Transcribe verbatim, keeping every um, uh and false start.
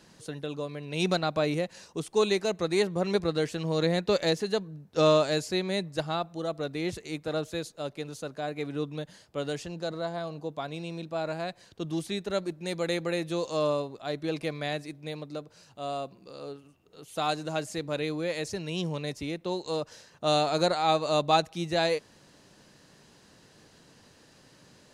Central government नहीं बना पाई है, उसको लेकर प्रदेश भर में प्रदर्शन हो रहे हैं। तो ऐसे जब आ, ऐसे में जहां पूरा प्रदेश एक तरफ से आ, केंद्र सरकार के विरोध में प्रदर्शन कर रहा है, उनको पानी नहीं मिल पा रहा है, तो दूसरी तरफ इतने बड़े बड़े जो आईपीएल के मैच इतने मतलब आ, आ, साज धाज से भरे हुए ऐसे नहीं होने चाहिए। तो आ, आ, अगर आ, आ, बात की जाए